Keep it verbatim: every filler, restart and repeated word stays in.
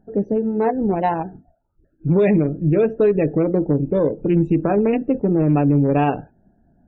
que soy malhumorada. Bueno, yo estoy de acuerdo con todo, principalmente con lo de malhumorada.